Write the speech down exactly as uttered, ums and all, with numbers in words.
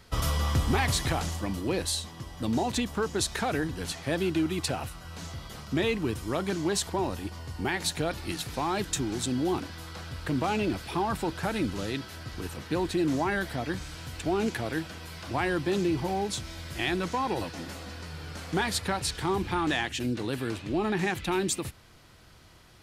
MaxCut from Wiss, the multi-purpose cutter that's heavy-duty tough. Made with rugged Wiss quality, MaxCut is five tools in one, combining a powerful cutting blade with a built-in wire cutter, twine cutter, wire bending holes, and a bottle opener. MaxCut's compound action delivers one and a half times the